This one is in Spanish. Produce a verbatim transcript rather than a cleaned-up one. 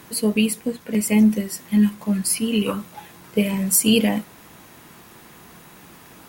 Los obispos presentes en los concilios de Ancira